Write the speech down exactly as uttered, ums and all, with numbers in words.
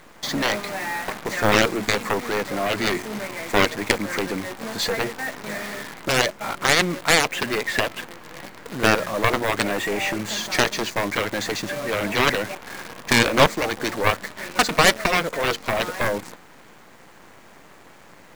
snack before it would be appropriate, in our view, for it to be given freedom of the city. Now, I, am, I absolutely accept that a lot of organisations, churches, voluntary organisations, the Ireland Charter, do an awful lot of good work as a byproduct or as part of